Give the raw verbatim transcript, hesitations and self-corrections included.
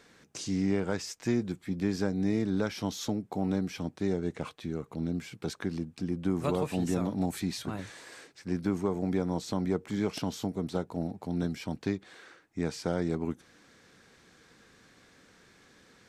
qui est restée depuis des années la chanson qu'on aime chanter avec Arthur, qu'on aime parce que les, les deux Votre voix fils, vont bien. Hein. Mon fils, oui. Ouais. Les deux voix vont bien ensemble. Il y a plusieurs chansons comme ça qu'on, qu'on aime chanter. Il y a ça, il y a Bruxelles.